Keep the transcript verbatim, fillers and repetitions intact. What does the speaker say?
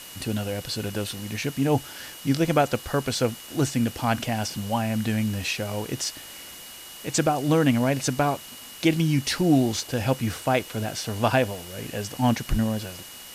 to another episode of Dose of Leadership. You know, you think about the purpose of listening to podcasts and why I'm doing this show. It's it's about learning, right? It's about giving you tools to help you fight for that survival, right? As entrepreneurs, as